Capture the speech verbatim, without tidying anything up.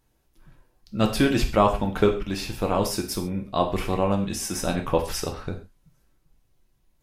Natürlich braucht man körperliche Voraussetzungen, aber vor allem ist es eine Kopfsache.